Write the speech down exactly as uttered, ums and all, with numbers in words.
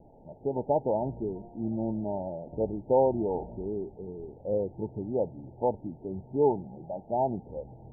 ma si è votato anche in un uh, territorio che eh, è crocevia di forti tensioni, nei Balcani, cioè